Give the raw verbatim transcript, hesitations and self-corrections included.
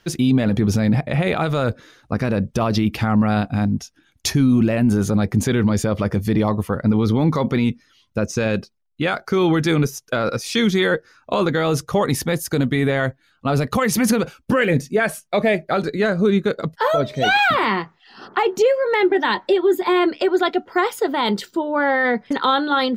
just emailing people saying, hey, I've a, like I had a dodgy camera and two lenses and I considered myself like a videographer. And there was one company that said, yeah, cool, we're doing a, uh, a shoot here. All the girls, Courtney Smith's going to be there. And I was like, Courtney Smith's going to be brilliant. Yes. Okay. I'll do, yeah. Who you got? Oh, oh yeah. I do remember that. It was um, it was like a press event for an online